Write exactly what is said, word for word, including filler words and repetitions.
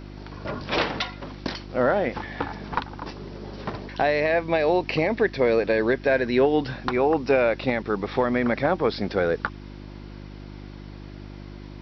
Alright. I have my old camper toilet I ripped out of the old the old uh, camper before I made my composting toilet.